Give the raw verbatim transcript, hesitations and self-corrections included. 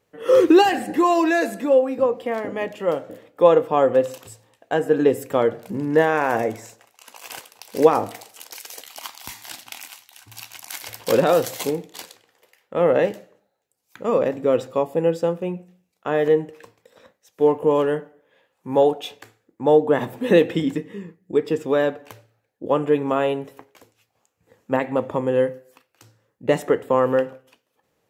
Let's go, let's go. We got Karametra, God of Harvests, as the list card. Nice. Wow. Oh, that was cool. Alright. Oh, Edgar's Coffin or something. Ireland. Spore Crawler. Moch. Mograph Millipede. Witch's Web. Wandering Mind. Magma Pummeler. Desperate Farmer.